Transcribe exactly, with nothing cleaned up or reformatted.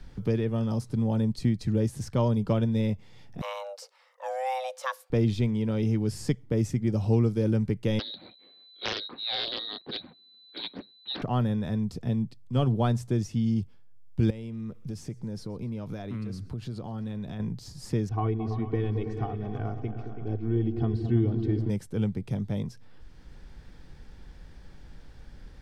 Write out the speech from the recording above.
but everyone else didn't want him to to race the skull, and he got in there. And a really tough Beijing, you know, he was sick basically the whole of the Olympic Games. On and and and not once does he blame the sickness or any of that. He mm. just pushes on and and says how he needs to be better next time, and I think that really comes through onto his next Olympic campaigns.